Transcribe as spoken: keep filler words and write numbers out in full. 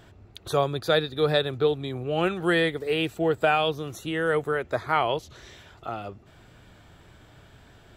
So I'm excited to go ahead and build me one rig of A four thousands here over at the house. Uh,